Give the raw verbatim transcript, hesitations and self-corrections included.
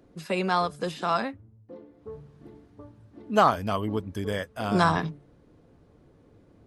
female of the show? No, no, we wouldn't do that. Um, no.